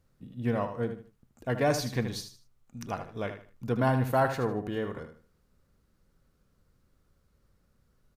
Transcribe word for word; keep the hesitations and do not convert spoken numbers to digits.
you know, it, I guess you can just like like the manufacturer will be able to